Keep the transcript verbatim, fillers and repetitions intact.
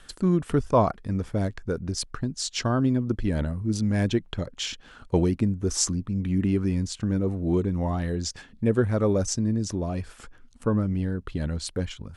food for thought in the fact that this Prince Charming of the piano, whose magic touch awakened the sleeping beauty of the instrument of wood and wires, never had a lesson in his life from a mere piano specialist.